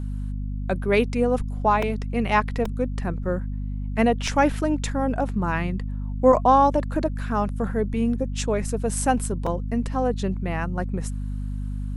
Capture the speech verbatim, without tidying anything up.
A great deal of quiet, inactive good temper, and a trifling turn of mind were all that could account for her being the choice of a sensible, intelligent man like Mister